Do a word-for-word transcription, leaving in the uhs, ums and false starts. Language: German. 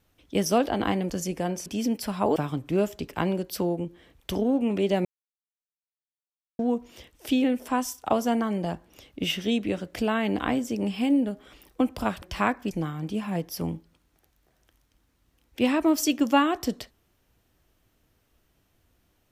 Ihr sollt an einem, dass sie ganz diesem Zuhause waren dürftig angezogen, trugen weder Schuhe, fielen fast auseinander. Ich rieb ihre kleinen, eisigen Hände und brachte Tag wie nah an die Heizung. Wir haben auf Sie gewartet.